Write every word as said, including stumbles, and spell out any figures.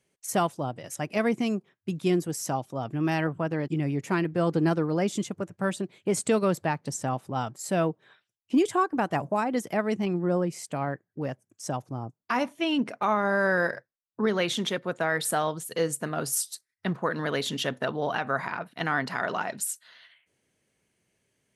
self-love is. Like everything begins with self-love, no matter whether, you know, you're trying to build another relationship with a person, it still goes back to self-love. So can you talk about that? Why does everything really start with self-love? I think our relationship with ourselves is the most important relationship that we'll ever have in our entire lives.